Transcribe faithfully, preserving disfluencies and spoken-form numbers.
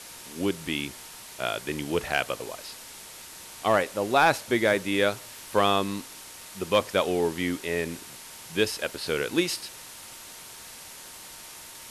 would be uh, than you would have otherwise. All right, the last big idea from the book that we'll review in this episode at least